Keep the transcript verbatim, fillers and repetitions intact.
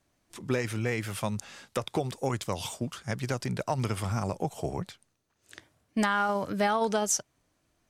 bleven leven van dat komt ooit wel goed. Heb je dat in de andere verhalen ook gehoord? Nou, wel dat